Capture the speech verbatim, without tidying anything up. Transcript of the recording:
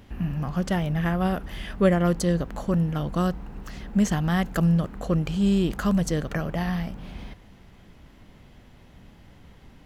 หมอเข้าใจนะคะว่าเวลาเราเจอกับคนเราก็ไม่สามารถกำหนดคนที่เข้ามาเจอกับเราได้